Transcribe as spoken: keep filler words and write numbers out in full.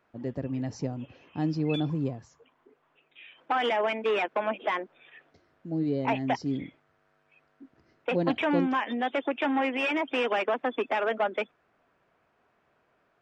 determinación. Angie, buenos días. Hola, buen día, ¿cómo están? Muy bien, Angie. Te bueno, escucho con... No te escucho muy bien, así que cualquier cosa si tardo en contestar.